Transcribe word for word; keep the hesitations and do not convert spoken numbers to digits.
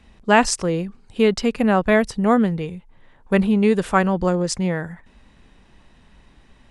Lastly, he had taken Albert to Normandy, when he knew the final blow was near.